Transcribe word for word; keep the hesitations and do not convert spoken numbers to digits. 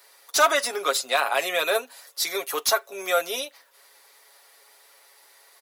복잡해지는 것이냐, 아니면은 지금 교착 국면이